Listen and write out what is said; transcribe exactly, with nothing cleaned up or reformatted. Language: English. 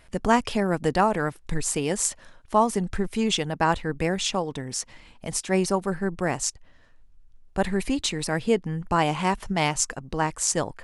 The black hair of the daughter of Perseus falls in profusion about her bare shoulders and strays over her breast, but her features are hidden by a half mask of black silk.